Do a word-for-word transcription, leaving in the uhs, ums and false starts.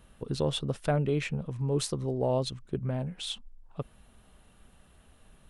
is also the foundation of most of the laws of good manners.